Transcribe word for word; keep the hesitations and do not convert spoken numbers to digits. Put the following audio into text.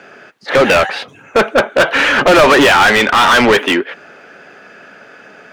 Let's go Ducks. Oh no, but yeah, I mean, I, I'm with you.